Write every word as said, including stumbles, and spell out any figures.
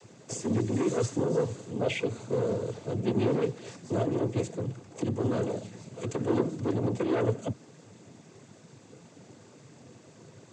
свели основу наших э, обвинений на Европейском трибунале. Это были, были материалы